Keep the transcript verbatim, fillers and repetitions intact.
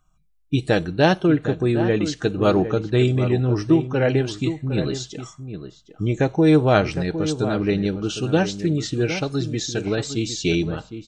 И тогда только появлялись ко двору, когда имели нужду в королевских милостях. Никакое важное постановление в государстве не совершалось без согласия сейма,